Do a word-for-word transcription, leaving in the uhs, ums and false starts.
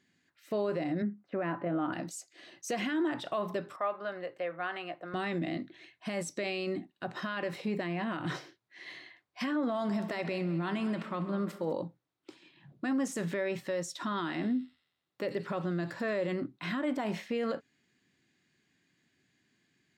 for them throughout their lives. So how much of the problem that they're running at the moment has been a part of who they are? How long have they been running the problem for? When was the very first time that the problem occurred, and how did they feel it?